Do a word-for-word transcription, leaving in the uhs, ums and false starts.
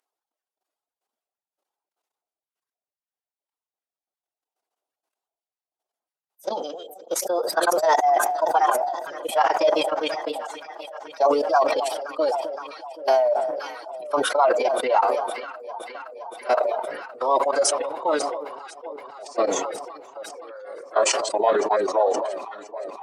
Sim, isso chamamos a comparar até a mesma coisa que é o ideal desta coisa. Vamos falar de tempo real. Não acontece a mesma coisa. Ou seja, as salários mais altos